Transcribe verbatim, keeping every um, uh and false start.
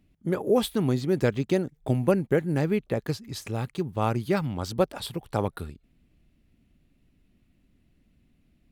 مےٚ اوس نہٕ مٔنزِمہِ درجہِ كین كُمبن پیٹھ نوِ ٹیکس اصلاح کہ واریاہ مثبت اثرُک توقع۔